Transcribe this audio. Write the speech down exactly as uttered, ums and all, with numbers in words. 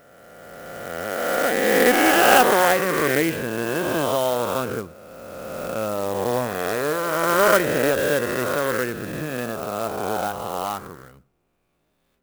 Right information. This is all a bunch of... Uh,